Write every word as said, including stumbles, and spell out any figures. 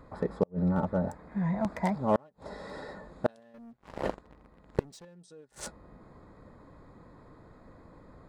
off it flowing out of there. Right, okay. All right. Um, in terms of